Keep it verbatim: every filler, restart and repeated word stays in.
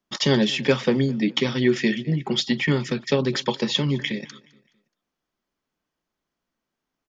Il appartient à la superfamille des cariophérydes et constitue un facteur d'exportation nucléaire.